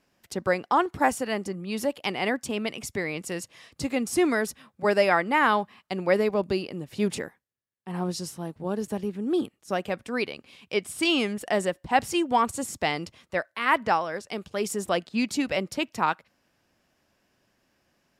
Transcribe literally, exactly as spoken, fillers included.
to bring unprecedented music and entertainment experiences to consumers where they are now and where they will be in the future. And I was just like, what does that even mean? So I kept reading. It seems as if Pepsi wants to spend their ad dollars in places like YouTube and TikTok